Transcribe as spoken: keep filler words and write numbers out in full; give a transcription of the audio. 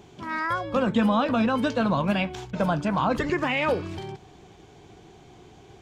Không. Có trò chơi mới Bi nó không thích cho nên mọi người anh em tụi mình sẽ mở trứng tiếp theo.